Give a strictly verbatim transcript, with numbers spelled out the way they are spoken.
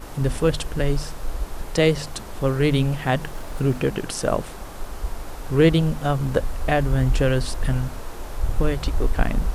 In the first place, the taste for reading had rooted itself. Reading of the adventurous and poetical kind